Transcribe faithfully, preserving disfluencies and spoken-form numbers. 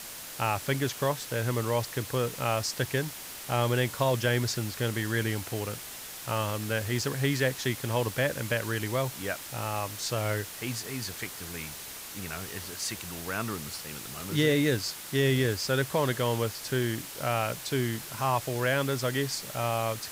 Uh, fingers crossed that him and Ross can put uh, stick in. Um, and then Kyle Jamieson's going to be really important. Um, that he's he's actually can hold a bat and bat really well. Yep. Um, so he's he's effectively, you know, as a second all-rounder in this team at the moment. Yeah, he? he is. Yeah, he is. So they've kind of gone with two uh, two half all-rounders, I guess, uh, to